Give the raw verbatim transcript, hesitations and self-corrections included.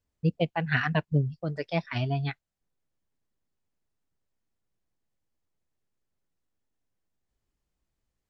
นี่เป็นปัญหาอันดับหนึ่งที่ควรจะแก้ไขอะไรเงี้ย